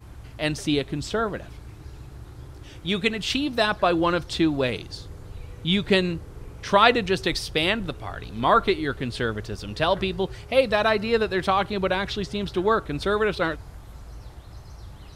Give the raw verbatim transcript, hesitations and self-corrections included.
and see a conservative. You can achieve that by one of two ways. You can try to just expand the party, market your conservatism, tell people, hey, that idea that they're talking about actually seems to work. Conservatives aren't